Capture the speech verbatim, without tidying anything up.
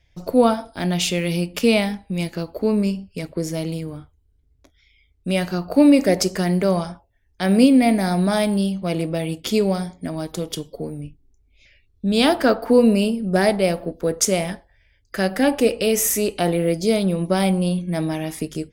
kuwa anasherehekea miaka kumi ya kuzaliwa. Miaka kumi katika ndoa, Amina na Amani walibarikiwa na watoto kumi. Miaka kumi baada ya kupotea, kakake Esi alirejea nyumbani na marafiki